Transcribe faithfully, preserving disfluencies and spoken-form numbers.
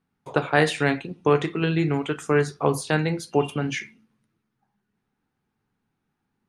Of the highest ranking, particularly noted for his outstanding sportsmanship.